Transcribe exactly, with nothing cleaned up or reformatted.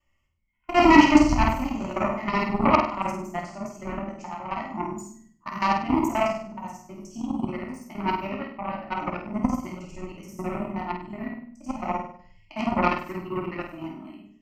I have managed to test the dealer, and I have rural housing specialists here at the Travelite Homes. I have been in sales for the past fifteen years, and my favorite part about working in this industry is knowing that I'm here to help and work for you and your family.